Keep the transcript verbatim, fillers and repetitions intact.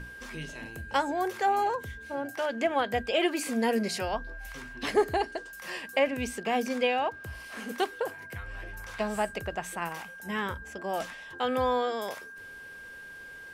福井さん。あ、本当？本当？でもだってエルビスになるんでしょ？エルビス外人だよ。頑張ってください。なあ、すごい。あのー